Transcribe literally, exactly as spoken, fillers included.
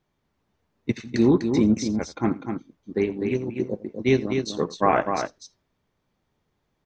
If good things are coming, they will be a pleasant surprise.